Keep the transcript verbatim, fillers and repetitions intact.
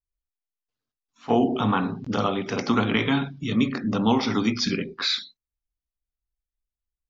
Fou amant de la literatura grega i amic de molts erudits grecs.